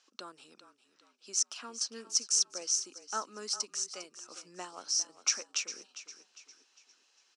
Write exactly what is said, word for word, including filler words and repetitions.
on him. His countenance expressed the utmost extent of malice and treachery.